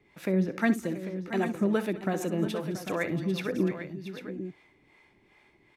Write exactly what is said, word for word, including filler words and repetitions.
affairs at Princeton and a prolific presidential historian who's written